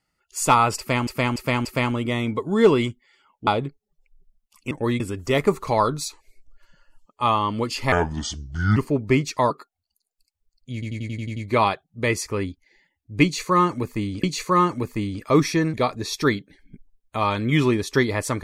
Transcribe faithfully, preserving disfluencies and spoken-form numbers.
sized fam, fam, fam, family game, but really, or you use a deck of cards, um, which have this beautiful beach arc. You, you, you got basically beachfront with the beachfront with the ocean. Got the street, uh, and usually the street has some kind